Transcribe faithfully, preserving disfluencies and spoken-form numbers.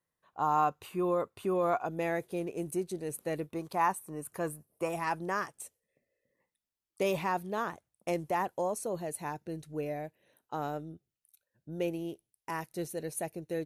uh, pure, pure American indigenous that have been cast in this, because they have not. They have not. And that also has happened where um, many actors that are second, third